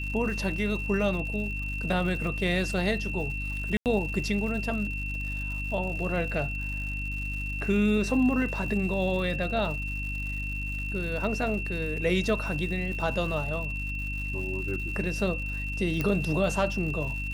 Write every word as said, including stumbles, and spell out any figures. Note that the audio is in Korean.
뭐를 자기가 골라놓고 그 다음에 그렇게 해서 해주고, 그리고 그 친구는 참 어 뭐랄까 그 선물을 받은 거에다가 그 항상 그 레이저 각인을 받아놔요. 어, 네네. 그래서 이제 이건 누가 사준 거,